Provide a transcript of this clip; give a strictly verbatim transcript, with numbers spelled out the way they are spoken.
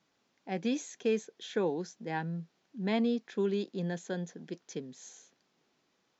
as this case shows there are many truly innocent victims